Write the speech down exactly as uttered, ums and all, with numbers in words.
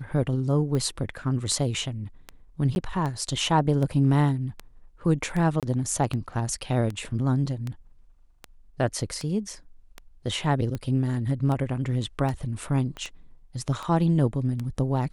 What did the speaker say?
heard a low-whispered conversation when he passed a shabby-looking man who had travelled in a second-class carriage from London. "That succeeds?" the shabby-looking man had muttered under his breath in French, as the haughty nobleman with the wax